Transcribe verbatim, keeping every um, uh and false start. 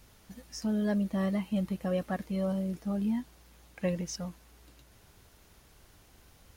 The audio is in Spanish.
Sólo la mitad de la gente que había partido de Étolia regresó.